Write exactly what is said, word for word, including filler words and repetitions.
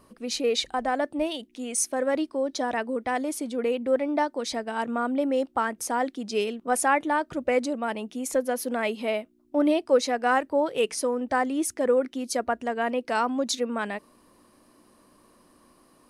विशेष अदालत ने इक्कीस फरवरी को चारा घोटाले से जुड़े डोरंडा कोषागार मामले में पाँच साल की जेल व साठ लाख रुपए जुर्माने की सजा सुनाई है। उन्हें कोषागार को एक सौ उनतालीस करोड़ की चपत लगाने का मुजरिम माना।